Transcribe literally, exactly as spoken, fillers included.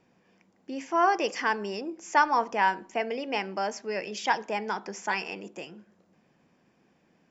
before they come in some of their family members will instruct them not to sign anything